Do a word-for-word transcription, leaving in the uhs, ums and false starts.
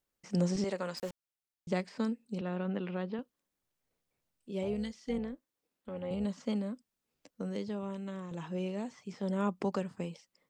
no sé si la conoces, Jackson y el ladrón del rayo. Y hay una escena, bueno, hay una escena donde ellos van a Las Vegas y sonaba Poker Face.